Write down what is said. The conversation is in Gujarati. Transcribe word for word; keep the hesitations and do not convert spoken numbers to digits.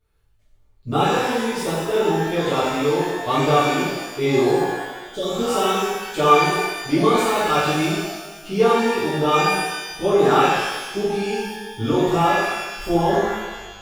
નાયકની સત્તર મુખ્ય જાતિઓ અંગામી, એરો, ચૌથસાન, ચાંગ, દિમાસા કાચરી, ખિયામી ઉંગાન, કોન્યાક, કુકી, લોથા, ફોમ,